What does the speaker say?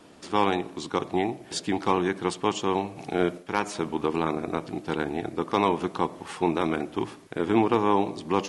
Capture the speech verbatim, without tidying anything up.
Zwoleń, uzgodnień z kimkolwiek, rozpoczął prace budowlane na tym terenie, dokonał wykopów fundamentów, wymurował zbloczowany